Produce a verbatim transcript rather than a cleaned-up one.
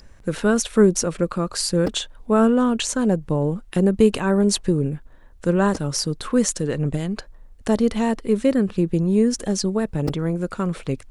The first fruits of Lecoq's search were a large salad bowl and a big iron spoon, the latter so twisted and bent that it had evidently been used as a weapon during the conflict.